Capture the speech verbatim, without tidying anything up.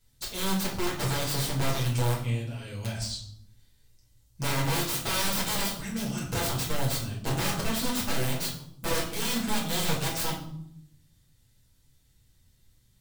and support devices from both Android and iOS. Now, with uh, we're doing a lot of personal experience tonight, but not personal experience, but Android user gets some